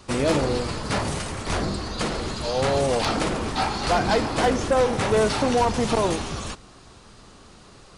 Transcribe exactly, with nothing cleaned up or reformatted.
Yellow. Oh. But I, I still, there's two more people